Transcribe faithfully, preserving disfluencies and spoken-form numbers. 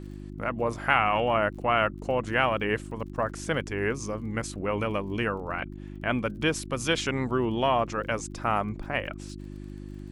That was how I acquired cordiality for the proximities of Miss Willilla Learrat, and the disposition grew larger as time passed.